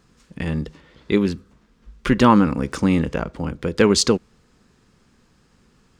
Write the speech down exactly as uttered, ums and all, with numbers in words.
And it was predominantly clean at that point, but there was still